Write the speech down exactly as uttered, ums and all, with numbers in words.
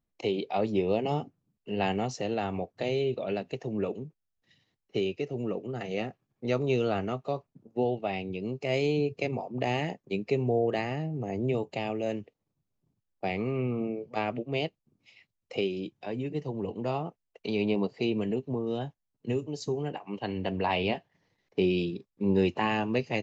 Thì ở giữa nó là nó sẽ là một cái, gọi là, cái thung lũng. Thì cái thung lũng này á, giống như là nó có vô vàn những cái cái mỏm đá, những cái mô đá mà nhô cao lên khoảng ba bốn mét. Thì ở dưới cái thung lũng đó, ví dụ như mà khi mà nước mưa á, nước nó xuống nó đọng thành đầm lầy á, thì người ta mới khai